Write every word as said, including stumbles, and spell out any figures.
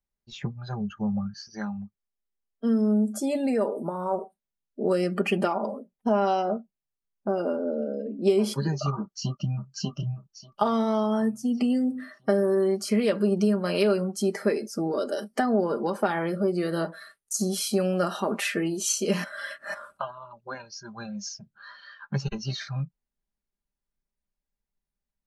鸡胸肉做吗？是这样吗？嗯，鸡柳吗？我也不知道，它呃，也许不是鸡柳，鸡丁，鸡丁，鸡丁。啊，鸡丁，呃，其实也不一定吧，也有用鸡腿做的，但我我反而会觉得鸡胸的好吃一些。啊，我也是，我也是，而且鸡胸